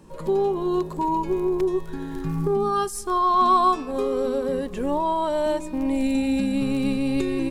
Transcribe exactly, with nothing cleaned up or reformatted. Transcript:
Cuckoo, the summer draweth near.